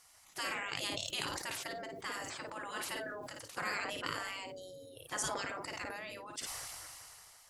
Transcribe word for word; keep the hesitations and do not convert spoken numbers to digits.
أكتر يعني إيه أكتر فيلم أنت تحبه، اللي هو الفيلم اللي ممكن تتفرج عليه بقى يعني كذا مرة، ممكن تعمل ري واتش